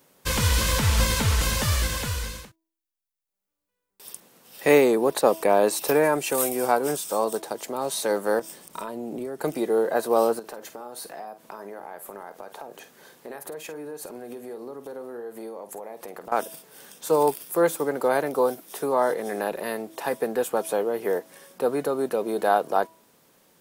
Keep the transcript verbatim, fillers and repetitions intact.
Hey, what's up guys? Today I'm showing you how to install the TouchMouse server on your computer as well as the TouchMouse app on your iPhone or iPod Touch. And after I show you this, I'm going to give you a little bit of a review of what I think about it. So first we're going to go ahead and go into our internet and type in this website right here, w w w dot